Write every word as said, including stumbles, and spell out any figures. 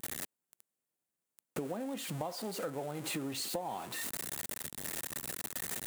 the way in which muscles are going to respond